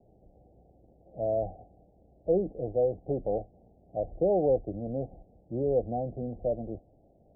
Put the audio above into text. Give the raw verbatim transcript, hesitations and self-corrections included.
Uh, eight of those people are still working in this year of nineteen seventy